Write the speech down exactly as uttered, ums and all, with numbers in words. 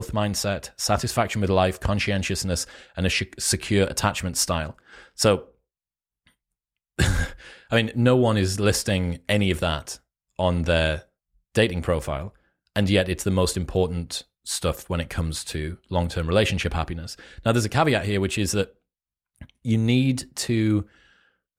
mindset, satisfaction with life, conscientiousness, and a sh- secure attachment style. So, I mean, no one is listing any of that on their dating profile, and yet it's the most important stuff when it comes to long-term relationship happiness. Now, there's a caveat here, which is that you need to